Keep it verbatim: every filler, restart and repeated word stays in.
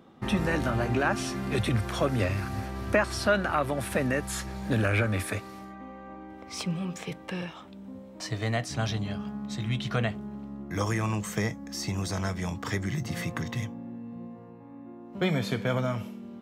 Tunnel dans la glace est une première. Personne avant Fenetz ne l'a jamais fait. Simon me fait peur. C'est Fenetz l'ingénieur. C'est lui qui connaît. L'aurions-nous fait si nous en avions prévu les difficultés? Oui, monsieur Perlin.